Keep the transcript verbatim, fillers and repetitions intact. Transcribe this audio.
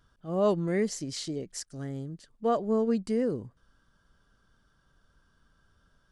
"Oh, mercy," she exclaimed. "What will we do?"